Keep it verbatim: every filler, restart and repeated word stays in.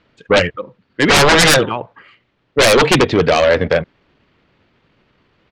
Right. Maybe yeah, we're gonna, right. We'll keep it to a dollar. I think that.